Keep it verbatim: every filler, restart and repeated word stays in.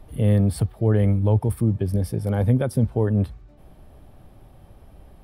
in supporting local food businesses, and I think that's important